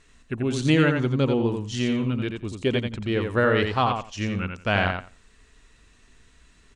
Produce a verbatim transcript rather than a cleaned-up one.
It was nearing the middle of June, and it was getting to be a very hot June at that.